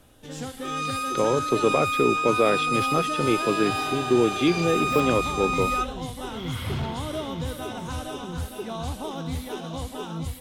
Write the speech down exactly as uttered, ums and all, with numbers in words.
To, co zobaczył poza śmiesznością jej pozycji, było dziwne i poniosło go.